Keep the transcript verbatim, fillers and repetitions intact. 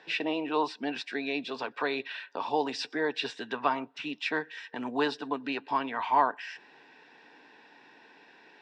angels, ministering angels, I pray the Holy Spirit, just a divine teacher and wisdom would be upon your heart.